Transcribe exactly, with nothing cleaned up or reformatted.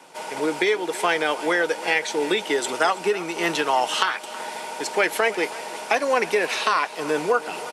And we'll be able to find out where the actual leak is without getting the engine all hot. Because quite frankly, I don't want to get it hot and then work on it.